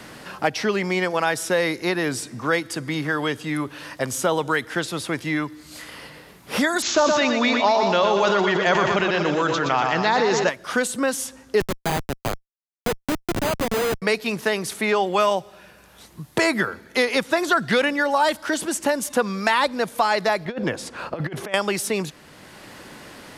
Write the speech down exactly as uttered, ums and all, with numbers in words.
I truly mean it when I say it is great to be here with you and celebrate Christmas with you. Here's something we all know, whether we've ever put it into words or not, and that is that Christmas is making things feel, well, bigger. If things are good in your life, Christmas tends to magnify that goodness. A good family seems